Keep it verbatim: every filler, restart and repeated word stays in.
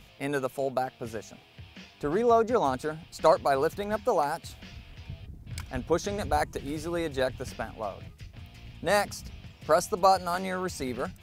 into the full back position. To reload your launcher, start by lifting up the latch and pushing it back to easily eject the spent load. Next, press the button on your receiver